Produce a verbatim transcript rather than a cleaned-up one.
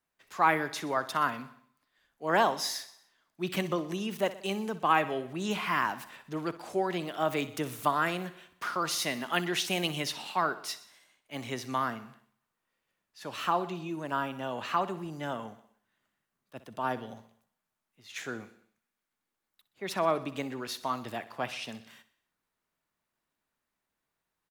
prior to our time, or else we can believe that in the Bible we have the recording of a divine person, understanding his heart and his mind. So how do you and I know, how do we know that the Bible is true? Here's how I would begin to respond to that question.